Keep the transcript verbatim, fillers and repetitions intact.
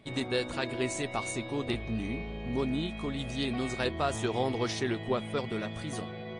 L'idée d'être agressée par ses co-détenus, Monique Olivier n'oserait pas se rendre chez le coiffeur de la prison.